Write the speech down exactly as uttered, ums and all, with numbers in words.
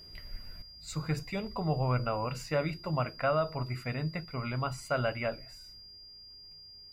Su gestión como gobernador se ha visto marcada por diferentes problemas salariales.